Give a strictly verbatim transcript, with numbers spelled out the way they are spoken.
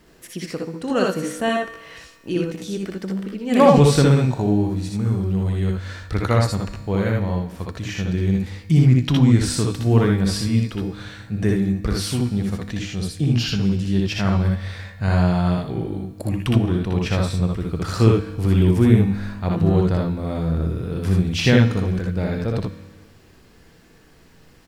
скіфська культура, цей степ і от такі тому подібні речі. Ну, або Семенко візьми, у нього є прекрасна поема, фактично, де він імітує сотворення світу, де він присутній фактично з іншими діячами е- культури того часу, наприклад, Х. Вильовим, або там е- Винниченком і так далі. Тобто